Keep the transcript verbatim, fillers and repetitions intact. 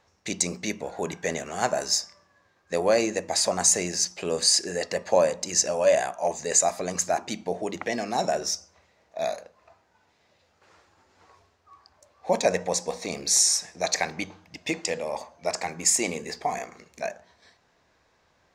pitting people who depend on others. The way the persona says plus that the poet is aware of the sufferings that people who depend on others. Uh, what are the possible themes that can be depicted or that can be seen in this poem? Uh,